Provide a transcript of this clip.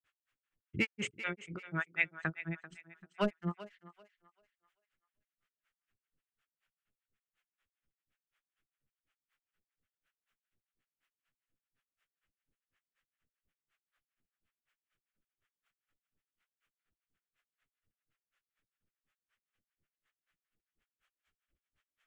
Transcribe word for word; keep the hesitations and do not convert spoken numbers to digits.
Sí, sí, sí, exactamente. Bueno,